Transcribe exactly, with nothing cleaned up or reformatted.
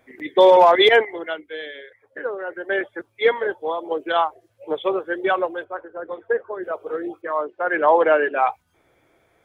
y todo va bien, durante, espero durante el mes de septiembre podamos ya nosotros enviar los mensajes al Consejo y la provincia avanzar en la obra de la